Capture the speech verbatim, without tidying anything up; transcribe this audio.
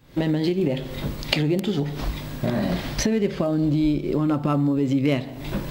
Même manger l'hiver, qui revient toujours. Ouais. Vous savez, des fois on dit on n'a pas un mauvais hiver.